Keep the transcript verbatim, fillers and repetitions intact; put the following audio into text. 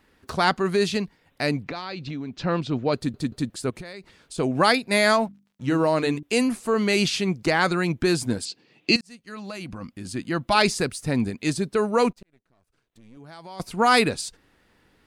Clapper Vision and guide you in terms of what to do, okay? So right now, you're on an information gathering business. Is it your labrum? Is it your biceps tendon? Is it the rotator cuff? Do you have arthritis?